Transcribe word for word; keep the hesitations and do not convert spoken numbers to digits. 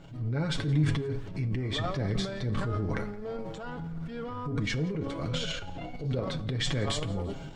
naaste liefde in deze tijd ten gehore. Hoe bijzonder het was om dat destijds te mogen